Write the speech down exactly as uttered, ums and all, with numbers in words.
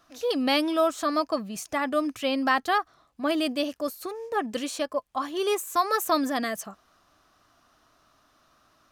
के मङ्गलोरसम्मको भिस्टाडोम ट्रेनबाट मैले देखेको सुन्दर दृश्यको अहिलेसम्म सम्झना छ?